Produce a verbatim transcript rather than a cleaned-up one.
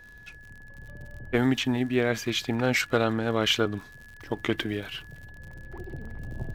Evim için iyi bir yer seçtiğimden şüphelenmeye başladım. Çok kötü bir yer.